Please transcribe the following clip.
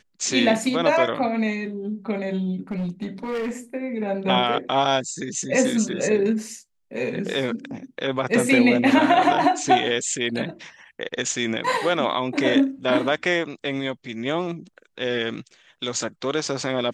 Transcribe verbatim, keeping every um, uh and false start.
Y la Sí, bueno, cita pero... con el, con el, con el tipo este Ah, grandote ah, sí, sí, es, sí, sí, sí. es, es, Es, es es bastante cine. buena, la verdad. Sí, es cine. Es cine. Bueno, aunque la verdad que en mi opinión, eh, los actores hacen a la